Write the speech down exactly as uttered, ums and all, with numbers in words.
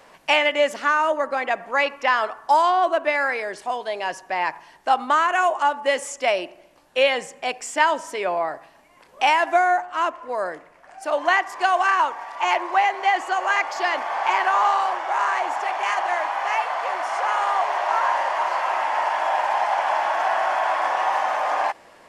And it is how we're going to break down all the barriers holding us back. The motto of this state is Excelsior, ever upward. So let's go out and win this election and all rise together. Thank you so much.